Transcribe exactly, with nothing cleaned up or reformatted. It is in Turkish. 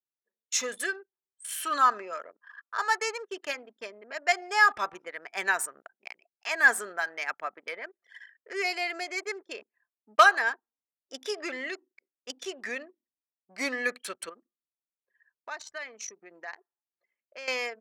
Çözüm sunamıyorum. Ama dedim ki kendi kendime, ben ne yapabilirim en azından? Yani en azından ne yapabilirim? Üyelerime dedim ki, bana iki günlük iki gün günlük tutun. Başlayın şu günden. Eee,